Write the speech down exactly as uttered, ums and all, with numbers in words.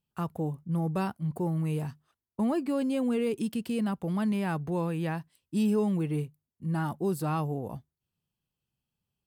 akụ na ụba nke onwe ya. O nweghị onye nwere ikike ịnapụ nwanne ya abụọ ya ihe o nwere na ụzọ aghụghọ.